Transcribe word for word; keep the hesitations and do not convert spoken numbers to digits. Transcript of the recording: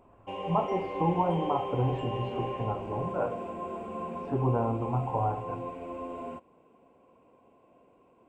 Uma pessoa em uma prancha de surf nas ondas, segurando uma corda.